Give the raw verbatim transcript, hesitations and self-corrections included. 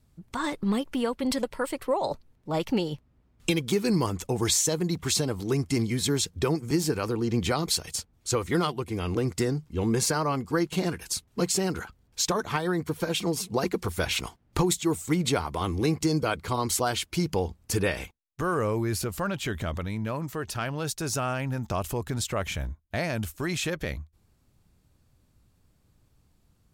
but might be open to the perfect role, like me. In a given month, over seventy percent of LinkedIn users don't visit other leading job sites. So if you're not looking on LinkedIn, you'll miss out on great candidates like Sandra. Start hiring professionals like a professional. Post your free job on linkedin dot com slash people today. Burrow is a furniture company known for timeless design and thoughtful construction and free shipping.